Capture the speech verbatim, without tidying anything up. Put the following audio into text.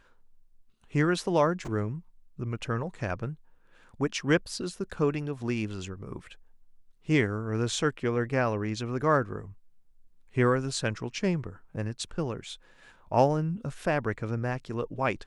Here is the large room, the maternal cabin, which rips as the coating of leaves is removed. Here are the circular galleries of the guardroom. Here are the central chamber and its pillars, all in a fabric of immaculate white,